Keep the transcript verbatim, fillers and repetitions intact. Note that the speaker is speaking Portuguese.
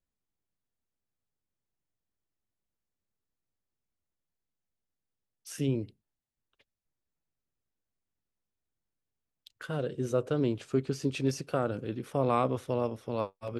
Sim, cara, exatamente. Foi o que eu senti nesse cara. Ele falava, falava, falava.